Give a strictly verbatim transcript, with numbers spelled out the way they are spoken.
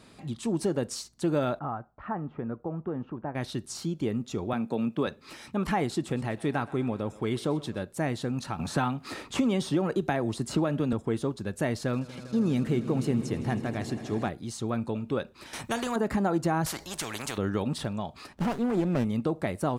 已注册的这个呃碳权的公吨数大概是 七点九万公吨，那么它也是全台最大规模的回收纸的再生厂商。去年使用了一百五十七万吨的回收纸的再生，一年可以贡献减碳大概是九百一十万公吨。那另外再看到一家是一九零九的荣成哦，它因为也每年都改造